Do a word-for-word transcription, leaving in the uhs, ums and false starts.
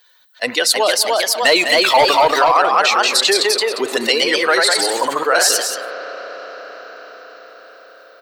And guess what? And guess what? Guess what? Now you can call them auto insurance too, with the name your price tool from Progressive.